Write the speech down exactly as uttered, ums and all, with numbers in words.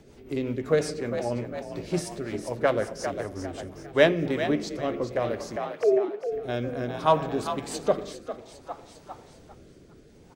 in the question on the history of galaxy evolution. When did which type of galaxy, and, and how did this big structure